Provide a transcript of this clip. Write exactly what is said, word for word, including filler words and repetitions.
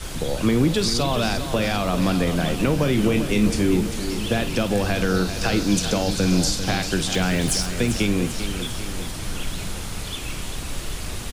I mean, we just saw that play out on Monday night. Nobody went into that doubleheader, Titans, Dolphins, Packers, Giants, thinking